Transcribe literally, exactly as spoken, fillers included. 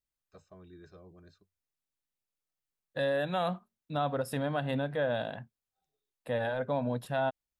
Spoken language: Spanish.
¿Estás familiarizado con eso? Eh, no, no, pero sí me imagino que, que debe haber como mucha